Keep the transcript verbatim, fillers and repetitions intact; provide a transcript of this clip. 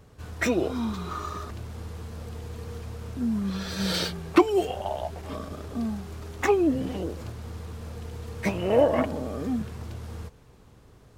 这，这，这，这。